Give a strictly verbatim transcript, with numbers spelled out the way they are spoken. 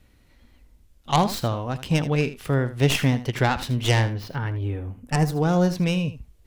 Also, I can't wait for Vishrant to drop some gems on you, as well as me.